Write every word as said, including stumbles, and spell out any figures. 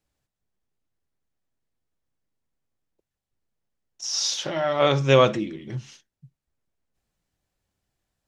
Es debatible.